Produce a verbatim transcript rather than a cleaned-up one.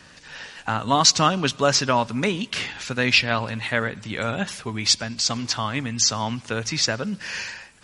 Uh, last time was Blessed are the meek, for they shall inherit the earth, where we spent some time in Psalm thirty-seven.